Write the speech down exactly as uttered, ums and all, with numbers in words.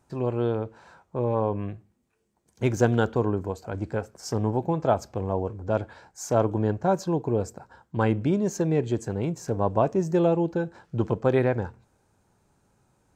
uh, examinatorului vostru, adică să nu vă contrați până la urmă, dar să argumentați lucrul ăsta. Mai bine să mergeți înainte, să vă abateți de la rută, după părerea mea.